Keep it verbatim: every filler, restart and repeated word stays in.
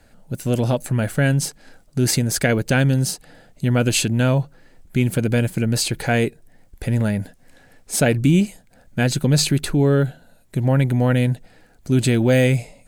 With a little help from my friends, Lucy in the Sky with Diamonds, Your Mother Should Know, Being for the Benefit of Mister Kite, Penny Lane. Side B, Magical Mystery Tour, Good Morning, Good Morning, Blue Jay Way,